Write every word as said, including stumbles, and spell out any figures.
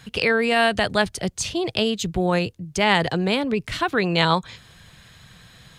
area that left a teenage boy dead. A man recovering now.